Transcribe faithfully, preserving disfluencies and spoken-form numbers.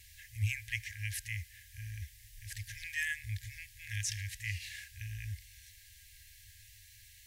im Hinblick auf die, äh, auf die Kundinnen und Kunden, also auf die äh,